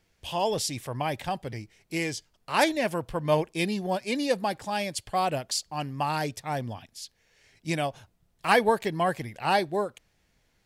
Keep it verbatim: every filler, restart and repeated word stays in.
policy for my company is I never promote anyone, any of my clients' products on my timelines. You know, I work in marketing. I work